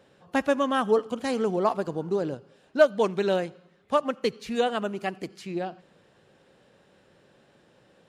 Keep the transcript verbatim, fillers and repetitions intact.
ไปไปมาๆหัวคนไข้เลยหัวเราะไปกับผมด้วยเลยเลิกบ่นไปเลยเพราะมันติดเชื้อไงมันมีการติดเชื้อ